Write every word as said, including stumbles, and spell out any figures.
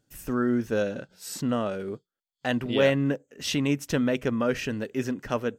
through the snow, and yeah. when she needs to make a motion that isn't covered